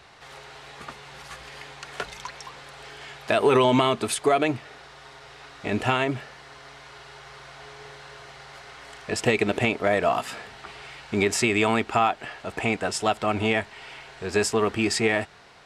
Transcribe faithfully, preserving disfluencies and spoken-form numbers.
That little amount of scrubbing and time has taken the paint right off. You can see the only part of paint that's left on here is this little piece here.